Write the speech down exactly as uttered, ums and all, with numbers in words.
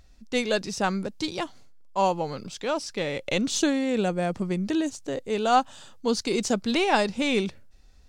deler de samme værdier, og hvor man måske også skal ansøge, eller være på venteliste, eller måske etablere et helt